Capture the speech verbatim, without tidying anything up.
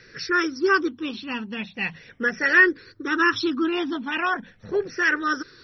خشای زیادی پیشرفت داشته. مثلا در بخش گریز و فرار خوب سرباز